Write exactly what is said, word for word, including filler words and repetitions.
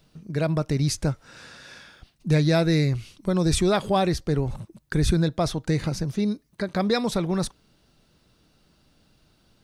gran baterista de allá de, bueno, de Ciudad Juárez, pero creció en El Paso, Texas. En fin, ca- cambiamos algunas